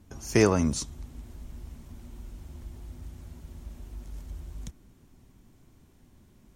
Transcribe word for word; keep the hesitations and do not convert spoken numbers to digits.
feelings.